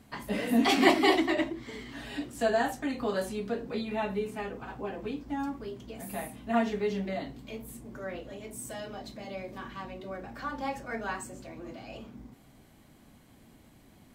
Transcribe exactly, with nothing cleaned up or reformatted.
So that's pretty cool. So you put you have these had what, a week now? Week, yes. Okay. And how's your vision been? It's great. Like it's so much better not having to worry about contacts or glasses during the day.